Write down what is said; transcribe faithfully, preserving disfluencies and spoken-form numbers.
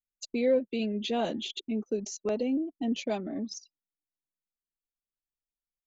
Fear of being judged includes sweating and tremors.